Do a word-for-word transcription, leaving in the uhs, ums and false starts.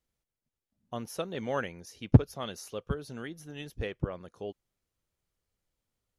On Sunday mornings, he puts on his slippers and reads the newspaper on the cold.